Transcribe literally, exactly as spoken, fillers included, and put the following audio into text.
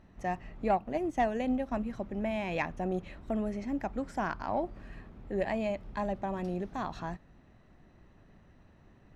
จะหยอกเล่นแซวเล่นด้วยความที่เขาเป็นแม่อยากจะมี conversation กับลูกสาวหรืออะไรประมาณนี้หรือเปล่าคะ